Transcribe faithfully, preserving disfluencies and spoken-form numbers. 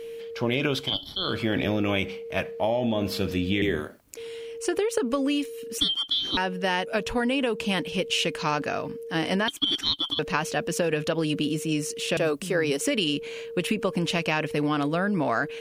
Tornadoes can occur here in Illinois at all months of the year. So there's a belief have that a tornado can't hit Chicago, uh, and that's a past episode of W B E Z's show Curious City, which people can check out if they want to learn more.